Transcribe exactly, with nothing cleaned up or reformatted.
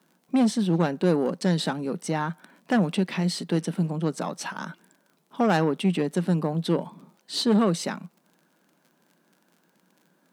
面试主管对我赞赏有加，但我却开始对这份工作找茬。后来我拒绝这份工作，事后想，